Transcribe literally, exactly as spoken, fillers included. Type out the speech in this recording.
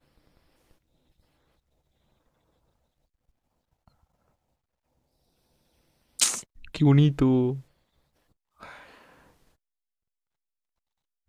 Qué bonito.